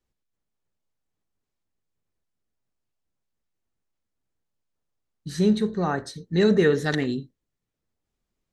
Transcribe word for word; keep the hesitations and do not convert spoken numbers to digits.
Gente, o plot. Meu Deus, amei.